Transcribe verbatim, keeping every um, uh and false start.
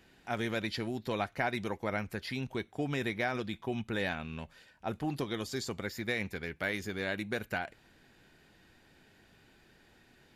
aveva ricevuto la Calibro quarantacinque come regalo di compleanno, al punto che lo stesso presidente del Paese della Libertà